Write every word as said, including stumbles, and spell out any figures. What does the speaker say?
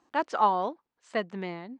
"That's all," said the man.